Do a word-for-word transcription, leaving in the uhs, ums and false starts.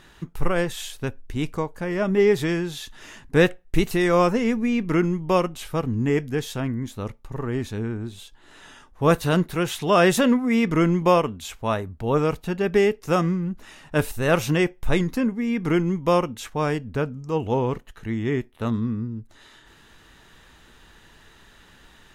Press the peacock I amazes, but pity o' the wee brown birds, for naebody sings their praises. What interest lies in wee brown birds? Why bother to debate them? If there's nae pint in wee brown birds, why did the Lord create them?